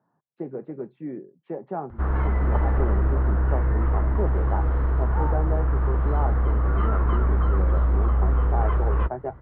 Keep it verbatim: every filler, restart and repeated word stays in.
这个这个剧这这样子的后期的话，对我们身体造成影响特别大。那不单单是说第二天可能要经历这个流产下来之后，就发现